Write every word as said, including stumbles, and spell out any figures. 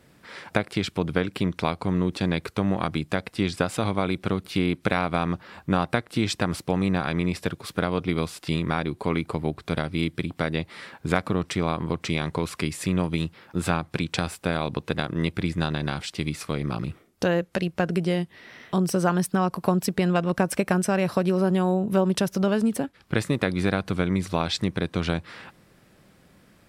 taktiež pod veľkým tlakom nútené k tomu, aby taktiež zasahovali proti právam. No a taktiež tam spomína aj ministerku spravodlivosti Máriu Kolíkovú, ktorá v jej prípade zakročila voči Jankovskej synovi za príčasté alebo teda nepriznané návštevy svojej mamy. To je prípad, kde on sa zamestnal ako koncipient v advokátskej kancelárii a chodil za ňou veľmi často do väznice? Presne tak, vyzerá to veľmi zvláštne, pretože